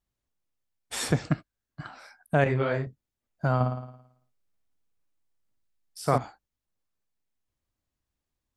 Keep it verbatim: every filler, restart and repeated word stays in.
ايوه ايوه. آه. صح.